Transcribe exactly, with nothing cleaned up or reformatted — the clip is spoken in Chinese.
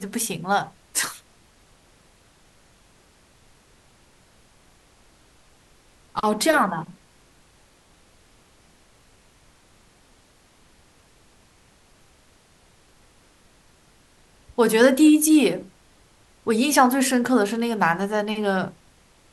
就不行了。哦，这样的。我觉得第一季我印象最深刻的是那个男的在那个